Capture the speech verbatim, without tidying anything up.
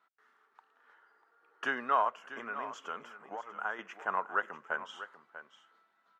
Do not, in an instant, what an age cannot recompense.